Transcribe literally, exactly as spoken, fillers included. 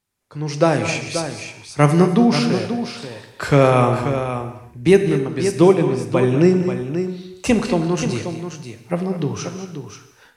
к нуждающимся, равнодушие к бедным, обездоленным, больным, тем, кто в нужде, равнодушие.